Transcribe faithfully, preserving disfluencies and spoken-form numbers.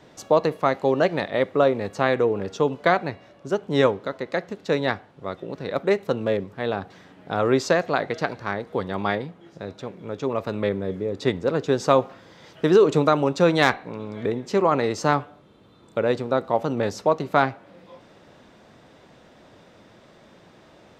Spotify Connect này, AirPlay này, Tidal này, Chromecast này, rất nhiều các cái cách thức chơi nhạc và cũng có thể update phần mềm hay là uh, reset lại cái trạng thái của nhà máy. Uh, nói chung là phần mềm này bây giờ chỉnh rất là chuyên sâu. Thì ví dụ chúng ta muốn chơi nhạc đến chiếc loa này thì sao? Ở đây chúng ta có phần mềm Spotify.